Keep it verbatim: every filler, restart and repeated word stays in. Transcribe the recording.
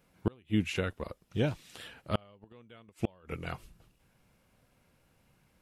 Really huge jackpot. Yeah. Uh, we're going down to Florida now.